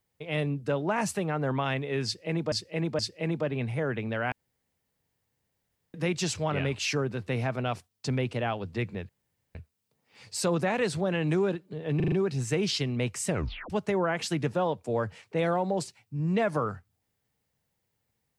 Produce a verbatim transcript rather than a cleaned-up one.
And the last thing on their mind is anybody, anybody, anybody inheriting their assets. They just want to yeah. make sure that they have enough to make it out with dignity. So that is when annuit- annuitization makes sense. What they were actually developed for, they are almost never